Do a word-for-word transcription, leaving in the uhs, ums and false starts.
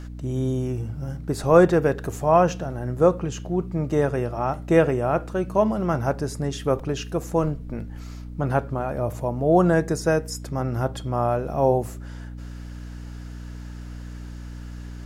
Die, bis heute wird geforscht an einem wirklich guten Geriatrikum und man hat es nicht wirklich gefunden. Man hat mal auf Hormone gesetzt, man hat mal auf